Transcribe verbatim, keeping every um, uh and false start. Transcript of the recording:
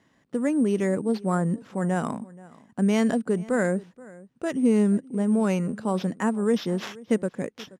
The ringleader was one Fourneau, a man of good birth, but whom Le Moyne calls an avaricious hypocrite.